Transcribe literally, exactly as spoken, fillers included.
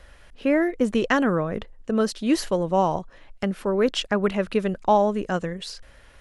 Here is the aneroid, the most useful of all, and for which I would have given all the others.